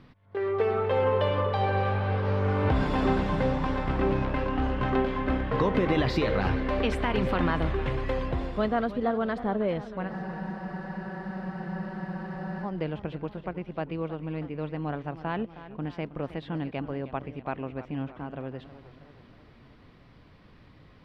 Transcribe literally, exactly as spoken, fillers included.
COPE de la Sierra. Estar informado. Cuéntanos, Pilar, buenas tardes. Buenas de los presupuestos participativos dos mil veintidós de Moralzarzal, con ese proceso en el que han podido participar los vecinos a través de su...